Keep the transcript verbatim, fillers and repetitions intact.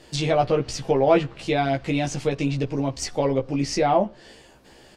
de relatório psicológico, que a criança foi atendida por uma psicóloga policial.